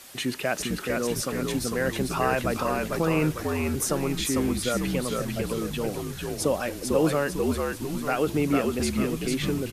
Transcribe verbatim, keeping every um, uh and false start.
choose Cats and Cradles, someone choose American Pie by Don McLean, and someone choose uh, Piano Man by Billy Joel. So I, those aren't, those aren't, that was maybe a miscommunication.